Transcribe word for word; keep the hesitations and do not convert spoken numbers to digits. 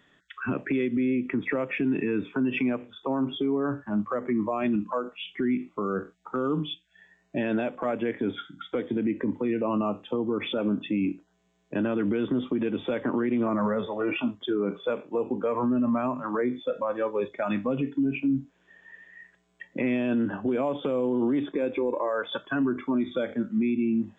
Uh, P A B Construction is finishing up the storm sewer and prepping Vine and Park Street for curbs, and that project is expected to be completed on October seventeenth. In other business, we did a second reading on a resolution to accept local government amount and rates set by the Eau Galles County Budget Commission. And we also rescheduled our September twenty-second meeting